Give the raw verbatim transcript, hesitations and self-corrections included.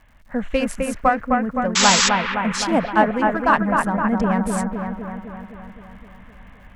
Her face was sparkling with delight, and she had utterly forgotten herself in the dance.